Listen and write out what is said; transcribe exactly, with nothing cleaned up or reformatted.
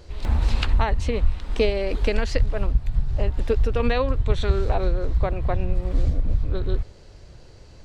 Ah, sí, que, que no sé... Bueno, eh, tothom veu doncs, el, el, quan... quan el,